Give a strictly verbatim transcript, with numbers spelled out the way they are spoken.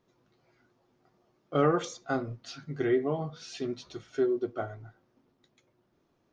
Earth and gravel seemed to fill the pan.